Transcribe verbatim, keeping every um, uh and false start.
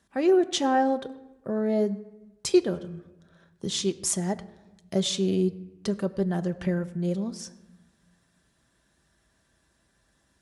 "Are you a child or a teetotum?" the sheep said, as she took up another pair of needles.